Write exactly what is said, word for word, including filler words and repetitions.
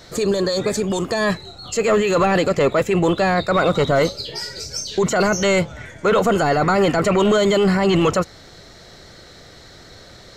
Phim lên đây anh quay phim bốn K. Chiếc L G G ba thì có thể quay phim bốn K, các bạn có thể thấy Ultra hát đê với độ phân giải là ba nghìn tám trăm bốn mươi nhân hai nghìn một trăm.